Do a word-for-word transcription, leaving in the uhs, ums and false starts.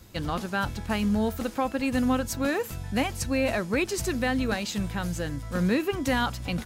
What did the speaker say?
You're not about to pay more for the property than what it's worth? That's where a registered valuation comes in, removing doubt and